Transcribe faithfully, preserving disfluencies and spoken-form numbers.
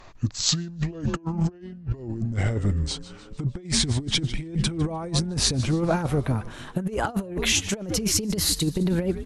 It seemed like a rainbow in the heavens, the base of which appeared to rise in the center of Africa, and the other extremity seemed to stoop into very